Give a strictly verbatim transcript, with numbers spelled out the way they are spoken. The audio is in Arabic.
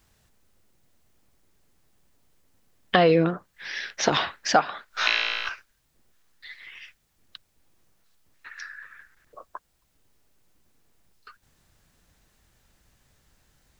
ايوه، صح صح.